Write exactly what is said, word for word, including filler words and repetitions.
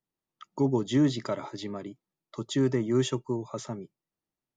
午後十時から始まり、途中で夕食を挟み、